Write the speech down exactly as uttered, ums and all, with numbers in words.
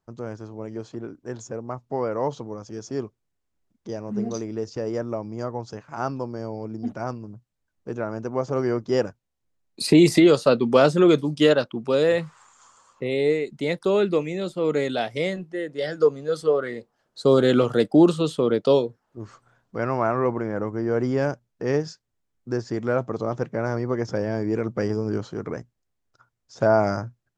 Entonces se supone que yo soy el, el ser más poderoso, por así decirlo, que ya no tengo la iglesia ahí al lado mío aconsejándome o limitándome. Literalmente puedo hacer lo que yo quiera. Sí, sí, o sea, tú puedes hacer lo que tú quieras, tú puedes, eh, tienes todo el dominio sobre la gente, tienes el dominio sobre, sobre los recursos, sobre todo. Uf. Bueno, mano, lo primero que yo haría es decirle a las personas cercanas a mí para que se vayan a vivir al país donde yo soy el rey. O sea,